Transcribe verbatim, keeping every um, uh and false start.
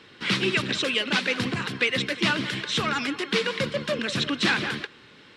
Y yo que soy el rapper, un rapper especial, solamente pido que te pongas a escuchar.